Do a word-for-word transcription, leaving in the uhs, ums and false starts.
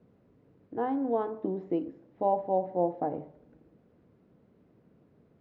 nine one two six four four four five